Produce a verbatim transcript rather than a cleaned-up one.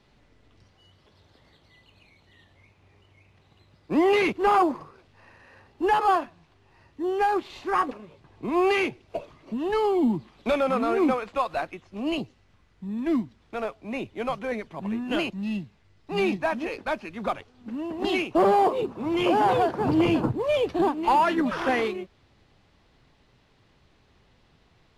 Nee! No! Never! No shrubbery! Nee! No! No, no, no, no, no, no, it's not that. It's nee. No. No, no, nee. You're not doing it properly. No. Nee. Nee. Nee, that's it, that's it, you've got it. Nee. Oh. Nee. Nee. Nee. Are you saying...